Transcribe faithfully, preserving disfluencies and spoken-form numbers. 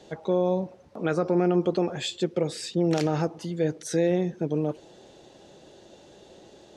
Jako nezapomenem potom ještě prosím na nahatý věci nebo na